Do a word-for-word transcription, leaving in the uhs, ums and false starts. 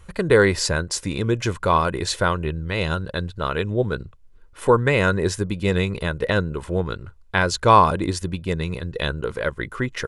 secondary sense, the image of God is found in man and not in woman. For man is the beginning and end of woman, as God is the beginning and end of every creature.